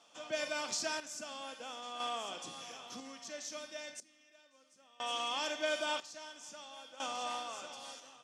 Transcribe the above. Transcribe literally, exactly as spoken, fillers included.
ببخشن سادات کوچه شده تیره و تار ببخشن سادات